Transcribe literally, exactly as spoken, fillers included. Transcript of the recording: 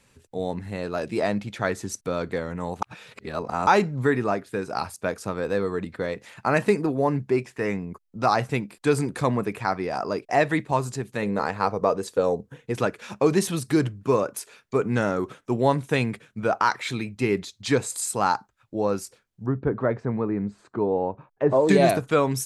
Orm here, like the end he tries his burger and all that. Yeah, I really liked those aspects of it. They were really great. And I think the one big thing that I think doesn't come with a caveat, like every positive thing that I have about this film is like, oh, this was good, but but no, the one thing that actually did just slap was Rupert Gregson-Williams' score. As oh, soon yeah. as the film